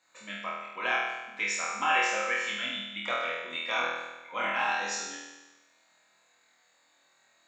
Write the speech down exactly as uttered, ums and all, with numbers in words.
En particular, desarmar ese régimen implica perjudicar, bueno, nada, eso